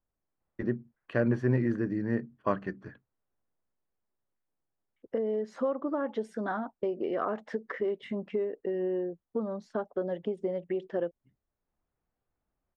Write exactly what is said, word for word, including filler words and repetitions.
Gidip kendisini izlediğini fark etti. E, sorgularcasına e, artık e, çünkü e, bunun saklanır gizlenir bir tarafı